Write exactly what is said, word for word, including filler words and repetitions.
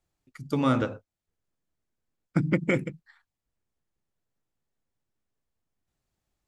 que tu manda?